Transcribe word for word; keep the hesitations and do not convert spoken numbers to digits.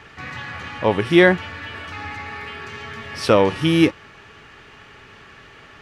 over here. So he